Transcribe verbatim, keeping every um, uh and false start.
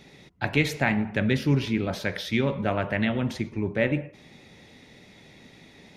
Aquest any també sorgí la secció de l'Ateneu Enciclopèdic.